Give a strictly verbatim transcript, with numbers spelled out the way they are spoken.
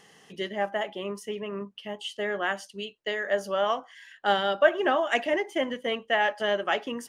He did have that game-saving catch there last week there as well. Uh, but, you know, I kind of tend to think that uh, the Vikings